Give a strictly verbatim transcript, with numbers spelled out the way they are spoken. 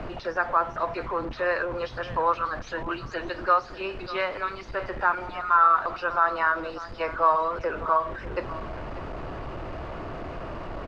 czy zakład opiekuńczy, również też położony przy ulicy Bydgoskiej, gdzie no niestety tam nie ma ogrzewania miejskiego, tylko